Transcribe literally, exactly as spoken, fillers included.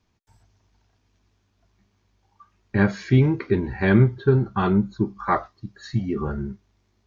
Er fing in Hampton an zu praktizieren.